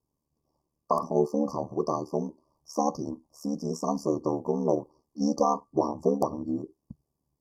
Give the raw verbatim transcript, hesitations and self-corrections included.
八號風球好大風，沙田獅子山隧道公路依家橫風橫雨。